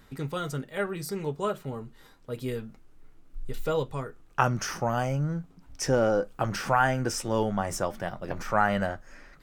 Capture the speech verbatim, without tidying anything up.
You can find us on every single platform. Like you, you fell apart. I'm trying to. I'm trying to slow myself down. Like I'm trying to